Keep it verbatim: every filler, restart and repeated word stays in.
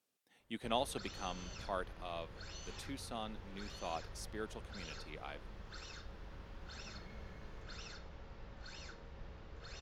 You can also become part of the Tucson New Thought spiritual community I've